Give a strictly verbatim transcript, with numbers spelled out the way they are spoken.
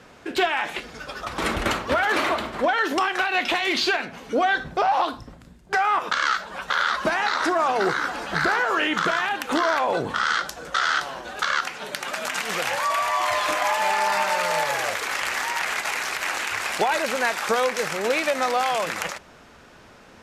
Jack! Where's, where's my medication? Where? Oh, oh. Bad crow! Very bad crow! Why doesn't that crow just leave him alone?